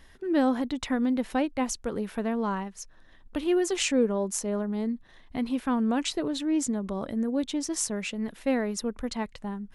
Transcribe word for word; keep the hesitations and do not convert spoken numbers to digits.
Bill had determined to fight desperately for their lives, but he was a shrewd old sailorman, and he found much that was reasonable in the witch's assertion that fairies would protect them,